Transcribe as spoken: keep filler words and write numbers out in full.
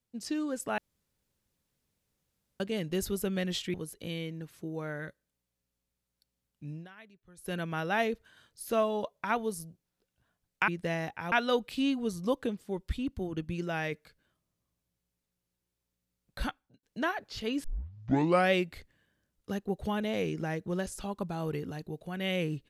And two, it's like, again, this was a ministry I was in for ninety percent of my life. So I was I, that I, I low key was looking for people to be like, not chase, but like, like Wakwane, like, well, let's talk about it. Like Wakwane,